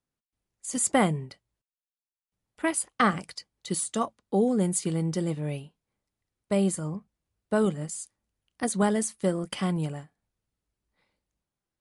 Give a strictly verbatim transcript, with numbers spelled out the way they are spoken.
Suspend. Press ACT to stop all insulin delivery, basal, bolus, as well as fill cannula.